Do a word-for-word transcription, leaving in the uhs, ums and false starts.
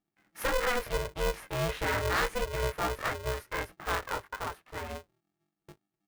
Sometimes in East Asia, Nazi uniforms are used as part of cosplay.